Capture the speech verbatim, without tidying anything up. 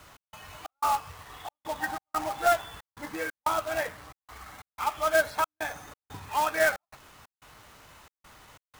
আপনাদের সামনে আমাদের